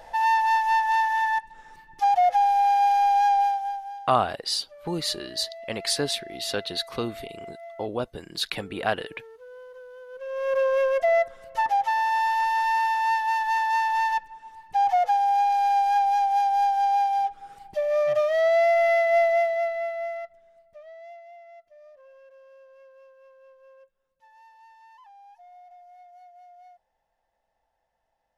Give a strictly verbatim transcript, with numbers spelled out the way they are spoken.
Eyes, voices, and accessories such as clothing or weapons can be added.